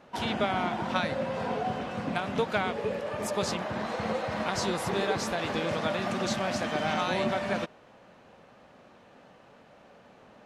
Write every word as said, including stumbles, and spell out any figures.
キーパー、はい、何度か少し足を滑らしたりというのが連続しましたから、はい、ボールが来たと